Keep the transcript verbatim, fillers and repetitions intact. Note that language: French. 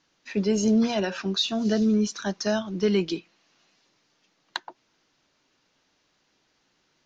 fut désigné à la fonction d'administrateur délégué.